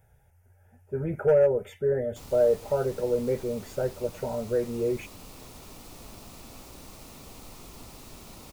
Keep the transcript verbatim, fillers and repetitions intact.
The recoil experienced by a particle emitting cyclotron radiation